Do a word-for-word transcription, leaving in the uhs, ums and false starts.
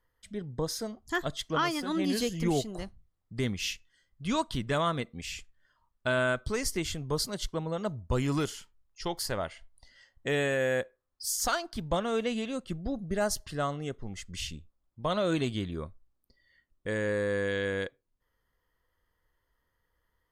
bir basın Heh, açıklaması aynen, henüz yok şimdi. Demiş. Diyor ki, devam etmiş. Ee, PlayStation basın açıklamalarına bayılır. Çok sever. Ee, sanki bana öyle geliyor ki bu biraz planlı yapılmış bir şey. Bana öyle geliyor. Ee,